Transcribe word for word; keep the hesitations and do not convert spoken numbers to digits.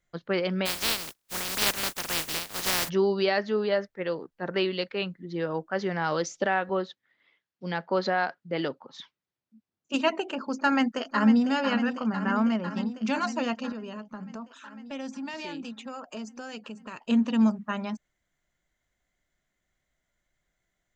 pues en medio de un invierno terrible, o sea, lluvias, lluvias, pero terrible que inclusive ha ocasionado estragos, una cosa de locos. Fíjate que justamente a mí me habían recomendado Medellín. Yo no sabía que lloviera tanto, pero sí me habían Sí. dicho esto de que está entre montañas.